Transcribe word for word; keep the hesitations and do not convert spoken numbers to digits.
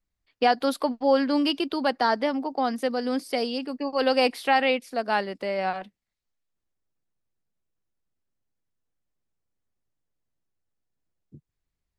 या तो उसको बोल दूंगी कि तू बता दे हमको कौन से बलून्स चाहिए, क्योंकि वो लोग एक्स्ट्रा रेट्स लगा लेते हैं यार।